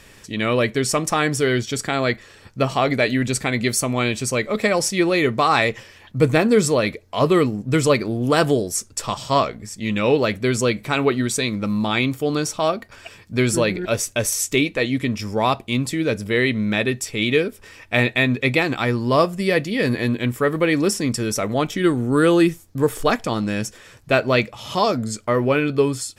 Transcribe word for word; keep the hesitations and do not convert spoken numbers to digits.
You know, like there's sometimes there's just kind of like the hug that you would just kind of give someone. It's just like, okay, I'll see you later. Bye. But then there's like other, there's like levels to hugs, you know, like there's like kind of what you were saying, the mindfulness hug. There's like a, a state that you can drop into that's very meditative. And, and again, I love the idea. And, and, and for everybody listening to this, I want you to really reflect on this, that like hugs are one of those